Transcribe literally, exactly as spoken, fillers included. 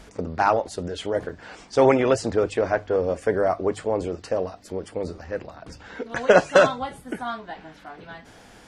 for the balance of this record. So when you listen to it, you'll have to uh, figure out which ones are the taillights and which ones are the headlights. Well, which song, what's the song that comes from? Do you mind?